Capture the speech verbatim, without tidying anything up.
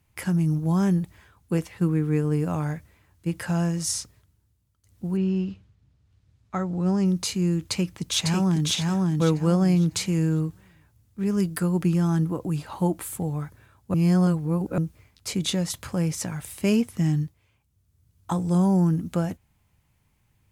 becoming one with who we really are, because we are willing to take the challenge. Take the challenge. We're challenge. willing to really go beyond what we hope for. We're willing to just place our faith in alone, but